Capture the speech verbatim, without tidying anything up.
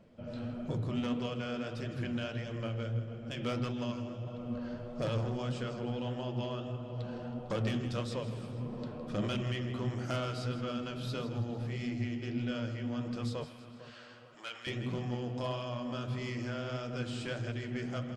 وكل ضلالة في النار. أما بعد، عباد الله، ها هو شهر رمضان قد انتصف، فمن منكم حاسب نفسه فيه لله وانتصف؟ من منكم قام في هذا الشهر بحق